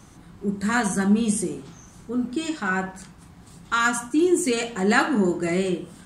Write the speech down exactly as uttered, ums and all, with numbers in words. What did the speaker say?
उठा ज़मीं से। उनके हाथ आस्तीन से अलग हो गए